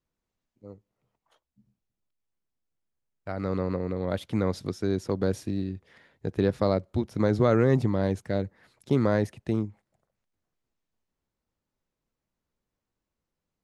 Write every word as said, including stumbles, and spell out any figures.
Não. Ah, não, não, não, não. Acho que não. Se você soubesse, já teria falado. Putz, mas o Aran é demais, cara. Quem mais que tem?